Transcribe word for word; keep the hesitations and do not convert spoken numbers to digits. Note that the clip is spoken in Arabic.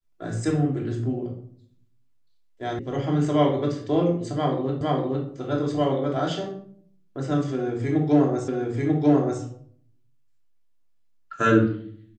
بقسمهم بالاسبوع. يعني بروح اعمل سبع وجبات فطار وسبع وجبات سبع وجبات غدا وسبع وجبات عشاء، مثلا في في يوم الجمعه مثلا في يوم الجمعه مثلا. حلو.